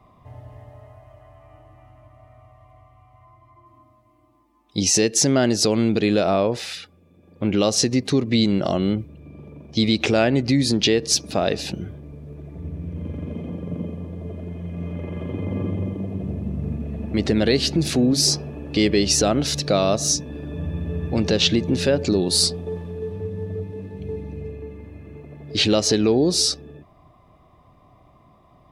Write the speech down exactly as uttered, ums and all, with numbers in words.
Ich setze meine Sonnenbrille auf und lasse die Turbinen an, die wie kleine Düsenjets pfeifen. Mit dem rechten Fuß gebe ich sanft Gas und der Schlitten fährt los. Ich lasse los